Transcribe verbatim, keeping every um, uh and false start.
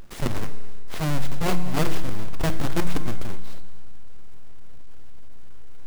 transform nations into contributors.